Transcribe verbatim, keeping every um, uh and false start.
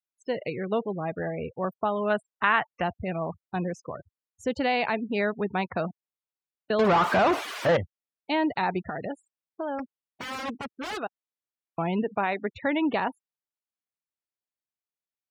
at your local library or follow us at deathpanel underscore. So today I'm here with my co-host, Phil Rocco. Hey. And Abby Cardis. Hello. And the three of us are joined by returning guests,